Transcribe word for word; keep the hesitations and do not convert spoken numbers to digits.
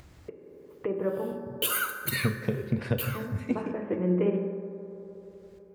Te propongo... Vas al cementerio.